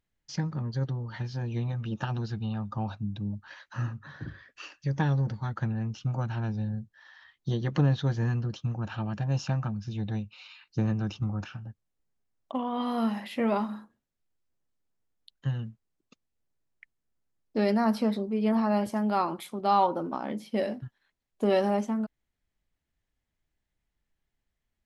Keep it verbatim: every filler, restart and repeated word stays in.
香港热度还是远远比大陆这边要高很多。就大陆的话，可能听过他的人，也也不能说人人都听过他吧，但在香港是绝对人人都听过他的。哦，是吧？嗯，对，那确实，毕竟他在香港出道的嘛，而且，对，他在香港。